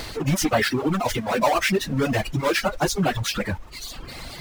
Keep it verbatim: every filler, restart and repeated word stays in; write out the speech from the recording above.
dient sie bei Störungen auf dem Neubauabschnitt Nürnberg-Ingolstadt als Umleitungsstrecke.